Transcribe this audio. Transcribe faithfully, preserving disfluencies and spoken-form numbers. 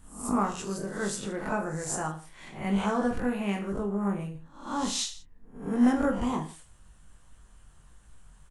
March was the first to recover herself and held up her hand with a warning. Hush! Remember Beth.